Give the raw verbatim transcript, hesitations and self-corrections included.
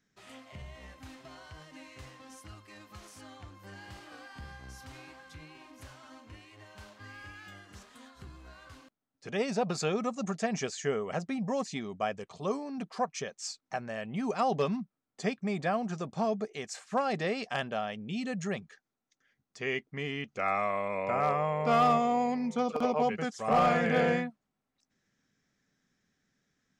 Everybody's looking for something. Sweet dreams are made of these. Today's episode of The Pretentious Show has been brought to you by the Cloned Crotchets and their new album, Take Me Down to the Pub, It's Friday and I Need a Drink. Take me down, down, down to the pub, it's Friday.